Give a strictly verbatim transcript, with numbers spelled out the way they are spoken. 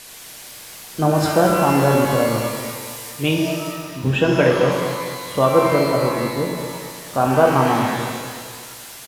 नमस्कार कामगार मित्रांनो, मी भूषण कडेकर स्वागत करत आहे तुमचे कामगार नामामध्ये।